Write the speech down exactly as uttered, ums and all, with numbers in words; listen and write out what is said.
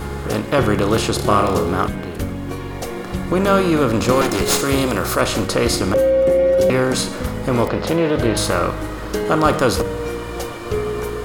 and every delicious bottle of Mountain Dew. We know you have enjoyed the extreme and refreshing taste of Mountain Dew for years and will continue to do so. Unlike those